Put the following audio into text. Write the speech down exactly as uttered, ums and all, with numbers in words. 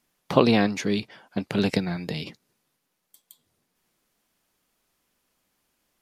polyandry and polyginandry.